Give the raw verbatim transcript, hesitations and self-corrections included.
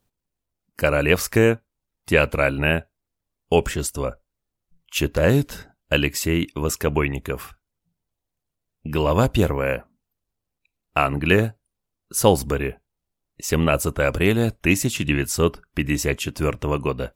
Королевское театральное общество. Читает Алексей Воскобойников. Глава первая. Англия. Солсбери. семнадцатое апреля тысяча девятьсот пятьдесят четвёртого года.